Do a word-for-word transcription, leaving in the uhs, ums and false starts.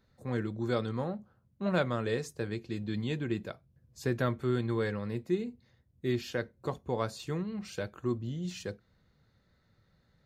Macron et le gouvernement ont la main leste avec les deniers de l'État. C'est un peu Noël en été, et chaque corporation, chaque lobby, chaque